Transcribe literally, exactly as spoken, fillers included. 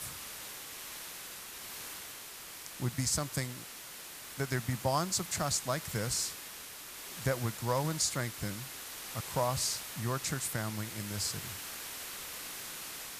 would be something that there'd be bonds of trust like this that would grow and strengthen across your church family in this city.